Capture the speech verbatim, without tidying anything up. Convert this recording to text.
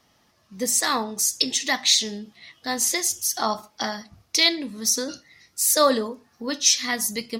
The song's introduction consists of a tin whistle solo which has become